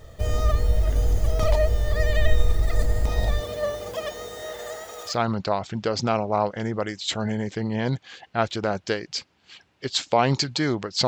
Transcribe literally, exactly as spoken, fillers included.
Assignment off and does not allow anybody to turn anything in after that date. It's fine to do, but some